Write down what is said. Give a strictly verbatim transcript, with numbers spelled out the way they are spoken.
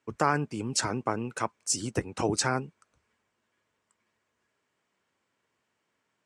做單點產品及指定套餐